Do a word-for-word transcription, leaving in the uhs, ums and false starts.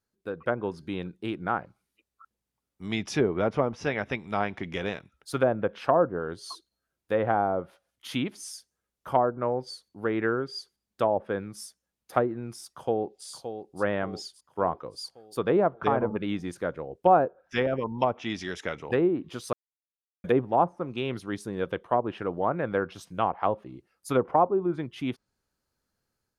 the Bengals being eight and nine. Me too. That's why I'm saying I think nine could get in. So then the Chargers, they have Chiefs, Cardinals, Raiders, Dolphins, Titans, Colts, Colts Rams, Colts, Broncos. Colts, so they have kind they have of an easy schedule, but they have a much easier schedule. They just like they've lost some games recently that they probably should have won, and they're just not healthy. So they're probably losing Chiefs